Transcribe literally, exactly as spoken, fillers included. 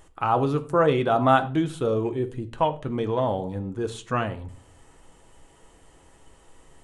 I was afraid I might do so if he talked to me long in this strain.